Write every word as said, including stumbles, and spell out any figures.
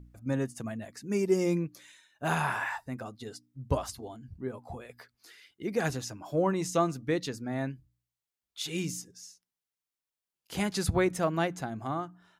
minutes to my next meeting. Ah, I think I'll just bust one real quick. You guys are some horny sons of bitches, man. Jesus. Can't just wait till nighttime, huh?